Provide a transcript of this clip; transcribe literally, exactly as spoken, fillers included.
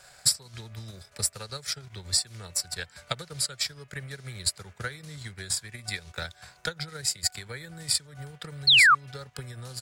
до двух, пострадавших до восемнадцати. Об этом сообщила премьер-министр Украины Юлия Свириденко. Также российские военные сегодня утром нанесли удар по Неназовскому